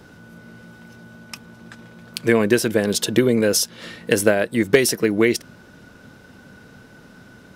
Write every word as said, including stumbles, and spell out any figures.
The only disadvantage to doing this is that you've basically wasted